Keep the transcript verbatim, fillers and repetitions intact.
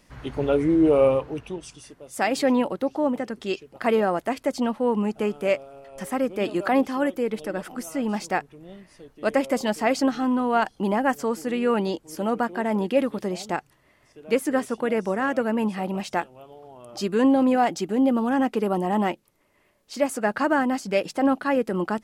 最初に男を見たとき、彼は私たちの方を向いていて、刺されて床に倒れている人が複数いました。私たちの最初の反応は、皆がそうするようにその場から逃げることでした。ですがそこでボラードが目に入りました。自分の身は自分で守らなければならない。シラスがカバーなしで下の階へと向かっ